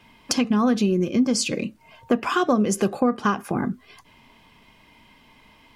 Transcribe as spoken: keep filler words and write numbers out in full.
technology in the industry. The problem is the core platform.